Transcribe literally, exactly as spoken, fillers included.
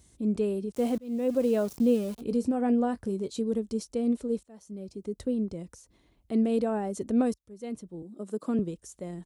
Indeed, if there had been nobody else near, it is not unlikely that she would have disdainfully fascinated the 'tween decks, and made eyes at the most presentable of the convicts there.